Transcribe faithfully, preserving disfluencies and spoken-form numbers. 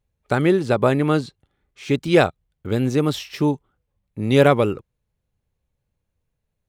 تامِل زبانہِ منٛز شیتیا ونیزمَس چھُ نیراول